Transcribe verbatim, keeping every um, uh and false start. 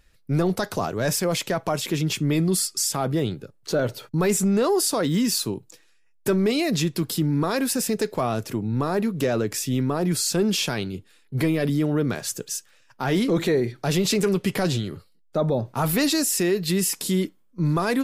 Não tá claro. Essa eu acho que é a parte que a gente menos sabe ainda. Certo. Mas não só isso, também é dito que Mario sessenta e quatro, Mario Galaxy e Mario Sunshine ganhariam remasters. Aí, okay. a gente entra no picadinho. Tá bom. A V G C diz que Mario